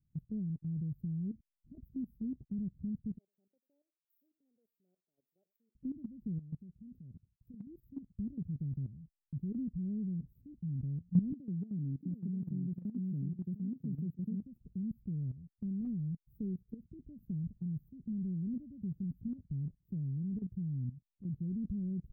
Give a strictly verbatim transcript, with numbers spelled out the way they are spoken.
A fan on either side helps you sleep at a comfortable temperature. Sleep Number smart beds let you individualize your comfort, so you sleep better together. J D Power ranks Sleep Number number one in customer satisfaction with mattresses purchased in store. And now, save fifty percent on the Sleep Number limited edition smart bed for a limited time. For J D Power